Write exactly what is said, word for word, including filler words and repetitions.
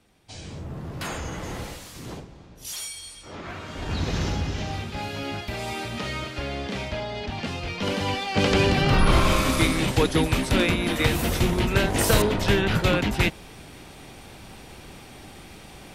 冰火中淬炼出了斗志和铁。